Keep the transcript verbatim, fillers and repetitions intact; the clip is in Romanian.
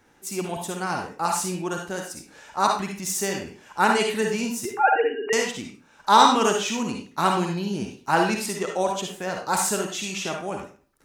emoționale, a singurătății, a plictiselii, a necredinței, a deznădejdii, a amărăciunii, a mâniei, a lipsei de orice fel, a sărăciei și a bolii.